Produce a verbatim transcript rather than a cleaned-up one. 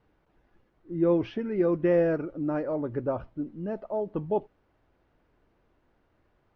Jo sille jo dêr nei alle gedachten net al te bot.